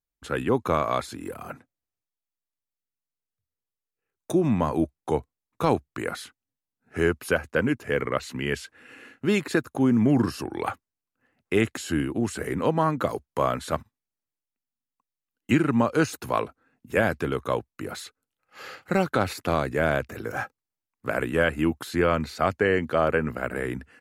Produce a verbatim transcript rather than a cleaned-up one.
joka asiaan. Kummaukko, kauppias. Höpsähtänyt herrasmies, viikset kuin mursulla. Eksyy usein omaan kauppaansa. Irma Östval, jäätelökauppias. Rakastaa jäätelöä. Värjää hiuksiaan sateenkaaren värein,